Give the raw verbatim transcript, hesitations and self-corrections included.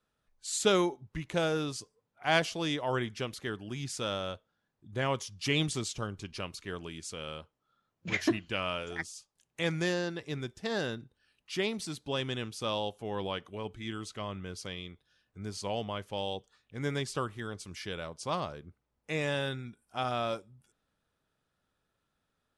So because Ashley already jump scared Lisa, now it's James's turn to jump scare Lisa, which he does. And then in the tent, James is blaming himself for like, well, Peter's gone missing and this is all my fault. And then they start hearing some shit outside. And uh,